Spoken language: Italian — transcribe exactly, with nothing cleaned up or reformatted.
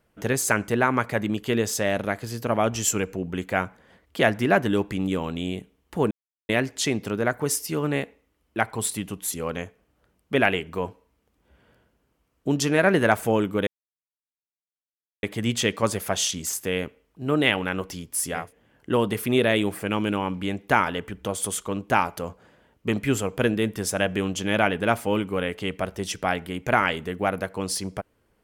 Interessante l'amaca di Michele Serra, che si trova oggi su Repubblica, che al di là delle opinioni pone al centro della questione la Costituzione. Ve la leggo. Un generale della Folgore che dice cose fasciste non è una notizia. Lo definirei un fenomeno ambientale piuttosto scontato. Ben più sorprendente sarebbe un generale della Folgore che partecipa al Gay Pride e guarda con simpatia